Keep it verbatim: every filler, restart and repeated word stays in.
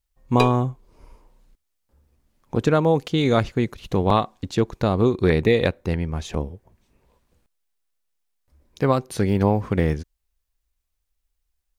ま。こちらもキーが低い人はいちオクターブ上でやってみましょう。では次のフレーズ。